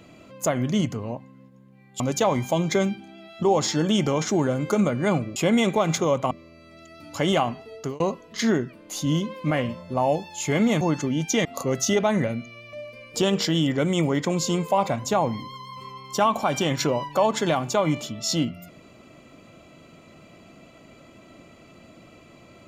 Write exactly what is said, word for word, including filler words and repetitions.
在于立德。党的教育方针，落实立德树人根本任务，全面贯彻党培养德智体美劳全面社会主义建和接班人，坚持以人民为中心发展教育，加快建设高质量教育体系。